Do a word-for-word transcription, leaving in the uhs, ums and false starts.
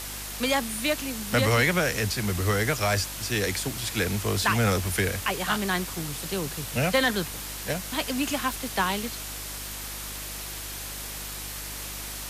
Men jeg er virkelig, virkelig... Man behøver ikke at, være, at, man behøver ikke at rejse til eksotiske lande for at sige, man er på ferie. Nej, jeg har min egen kugle, så det er okay. Ja. Den er blevet brugt. Ja. Jeg har virkelig haft det dejligt.